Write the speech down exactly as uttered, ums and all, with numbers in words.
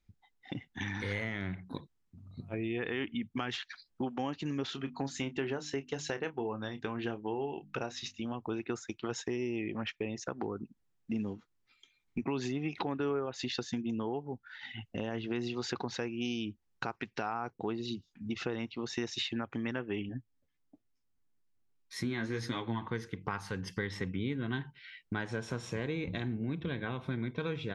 É, co- Aí, eu, e- mas o bom é que no meu subconsciente eu já sei que a série é boa, né? Então eu já vou pra assistir uma coisa que eu sei que vai ser uma experiência boa de, de novo. Inclusive, quando eu assisto assim de novo, é, às vezes você consegue captar coisas diferentes que você assistiu na primeira vez, né? sim, às vezes alguma coisa que passa despercebida, né? Mas essa série é muito legal, foi muito elogiada.